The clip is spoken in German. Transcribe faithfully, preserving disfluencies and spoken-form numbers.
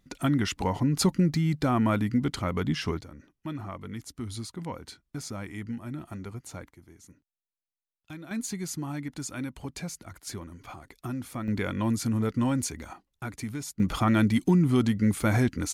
Angesprochen, zucken die damaligen Betreiber die Schultern. Man habe nichts Böses gewollt, es sei eben eine andere Zeit gewesen. Ein einziges Mal gibt es eine Protestaktion im Park, Anfang der neunzehnhundertneunziger. Aktivisten prangern die unwürdigen Verhältnisse